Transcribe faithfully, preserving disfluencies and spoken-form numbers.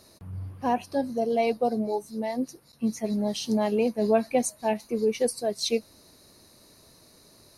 Part of the labour movement internationally, the Workers' Party wishes to achieve